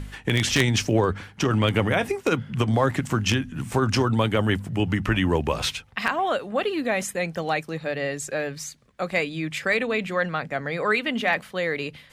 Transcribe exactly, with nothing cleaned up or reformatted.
in exchange for Jordan Montgomery. I think the, the market for for Jordan Montgomery will be pretty robust. How? What do you guys think the likelihood is of, okay, you trade away Jordan Montgomery or even Jack Flaherty,